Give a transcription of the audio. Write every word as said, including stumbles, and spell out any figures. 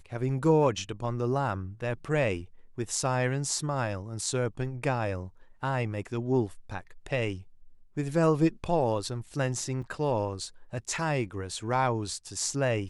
having gorged upon the lamb their prey, with siren smile and serpent guile, I make the wolf-pack pay. With velvet paws and flensing claws, a tigress roused to slay,